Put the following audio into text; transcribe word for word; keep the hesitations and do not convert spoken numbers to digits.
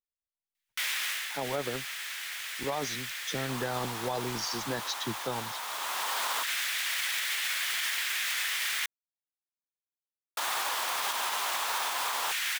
However, Rossi turned down Wally's next two films.